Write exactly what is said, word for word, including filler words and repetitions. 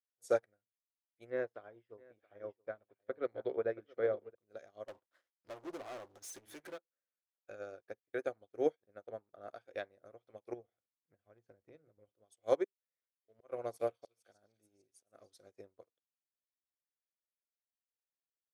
ساكنة، في ناس عايشة وفي حياة وبتاع، أنا كنت فاكر الموضوع قليل شوية وممكن نلاقي عرب، موجود العرب بس الفكرة آآ كانت فكرتها في مطروح، لإن طبعًا أنا أخ يعني أنا رُحت مطروح من حوالي سنتين لمّا رُحت مع صحابي، ومرّة وأنا صغير خالص كان عندي سَنة أو سنتين برضه.